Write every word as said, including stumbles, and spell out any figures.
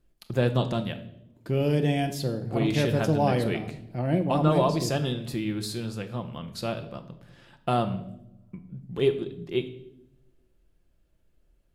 They're not done yet. Good answer. I we don't care if that's a lie or not. All right. Well, oh, no, I'll be sending them to you as soon as they come. I'm excited about them. Um, it, it,